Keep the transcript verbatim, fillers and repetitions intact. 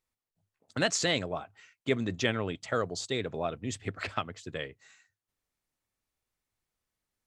And that's saying a lot, given the generally terrible state of a lot of newspaper comics today.